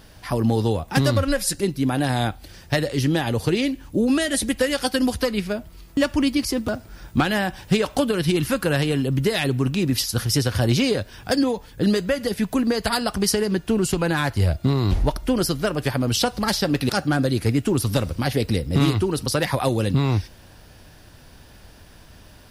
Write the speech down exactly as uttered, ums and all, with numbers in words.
حول الموضوع. اعتبر نفسك انت معناها هذا اجماع الاخرين ومارس بطريقه مختلفه. لا بوليتيك سيمبا معناها هي قدره، هي الفكره، هي الابداع البورقيبي في السياسه الخارجيه، انه المبادئ في كل ما يتعلق بسلامه تونس ومناعتها. مم. وقت تونس تضربت في حمام الشط ما عادش مكليقات مع امريكا، هذه تونس تضربت ما عادش فيها كلام، هذه تونس مصالحها اولا. مم.